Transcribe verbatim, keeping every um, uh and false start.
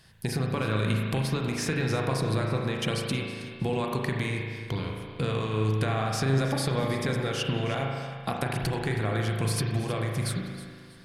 Nechcem to povedať, ale ich posledných sedem zápasov v základnej časti bolo ako keby uh, tá sedem zápasová víťazná šnúra a takýto hokej hrali, že proste búrali tých súdov.